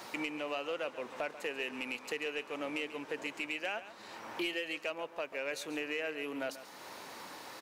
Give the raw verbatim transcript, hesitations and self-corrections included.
innovadora por parte del Ministerio de Economía y Competitividad y dedicamos, para que hagáis una idea, de unas